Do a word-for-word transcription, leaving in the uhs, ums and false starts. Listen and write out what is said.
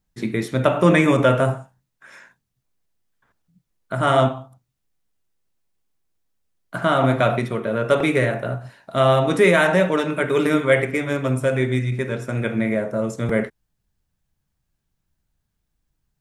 ऋषिकेश में तब तो नहीं होता था। हाँ। हाँ मैं काफी छोटा था तभी गया था। अ, मुझे याद है उड़न खटोले में बैठ के मैं मनसा देवी जी के दर्शन करने गया था, उसमें बैठ